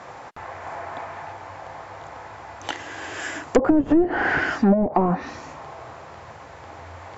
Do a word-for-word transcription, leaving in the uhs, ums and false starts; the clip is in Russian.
Покажи Моа.